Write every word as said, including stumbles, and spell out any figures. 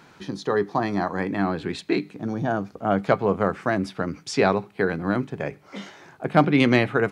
Story playing out right now as we speak, and we have a couple of our friends from Seattle here in the room today. A company you may have heard of